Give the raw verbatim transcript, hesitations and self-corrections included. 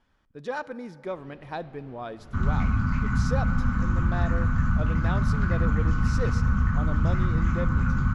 The Japanese government had been wise throughout, except in the matter of announcing that it would insist on a money indemnity